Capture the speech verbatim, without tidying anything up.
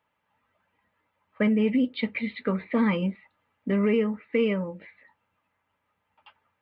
When they reach a critical size, the rail fails.